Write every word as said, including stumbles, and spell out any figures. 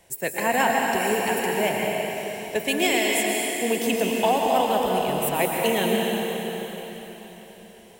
that add up day after day. The thing is, when we keep them all bottled up on the inside and